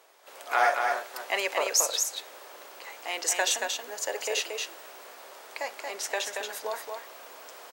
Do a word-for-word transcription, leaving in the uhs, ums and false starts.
Aye. Aye. Any opposed? Any opposed? Okay. Any discussion? Any discussion on this dedication? Okay. Okay. Any discussion, Any discussion from the floor? floor?